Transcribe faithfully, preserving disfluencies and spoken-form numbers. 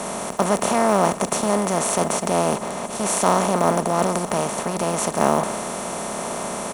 A vaquero at the tienda said today he saw him on the Guadalupe three days ago.